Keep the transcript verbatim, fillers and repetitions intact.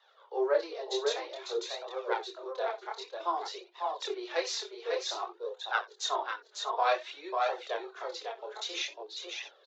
already entertained host of a radical Democratic Party to be hastily built up at the time by a few pro-democratic politicians.